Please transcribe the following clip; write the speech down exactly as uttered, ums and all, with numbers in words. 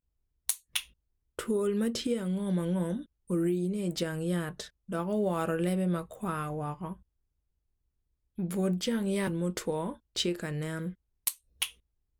Twol ma tye angom angom orine i jang yat dok oworo lebe makwar woko. But jang yat mutwo tye ka nen.